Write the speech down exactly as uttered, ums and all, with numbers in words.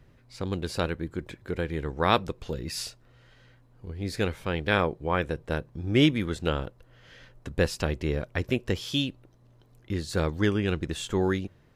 Someone decided it'd be a good, good idea to rob the place. Well, he's going to find out why that, that maybe was not the best idea. I think The Heat is uh, really going to be the story.